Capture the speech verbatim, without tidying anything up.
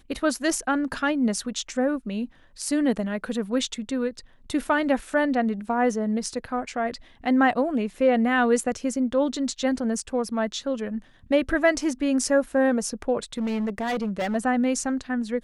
It was this unkindness which drove me, sooner than I could have wished to do it, to find a friend and adviser in Mister Cartwright, and my only fear now is that his indulgent gentleness towards my children may prevent his being so firm a support to me in the guiding them as I may sometimes require.